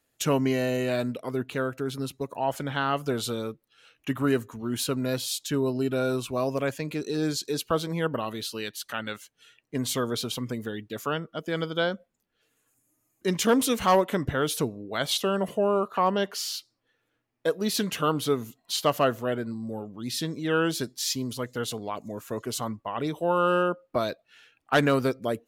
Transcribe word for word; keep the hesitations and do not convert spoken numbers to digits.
Tomie and other characters in this book often have. There's a degree of gruesomeness to Alita as well that I think is is present here, but obviously it's kind of in service of something very different at the end of the day. In terms of how it compares to Western horror comics, at least in terms of stuff I've read in more recent years, it seems like there's a lot more focus on body horror, but I know that like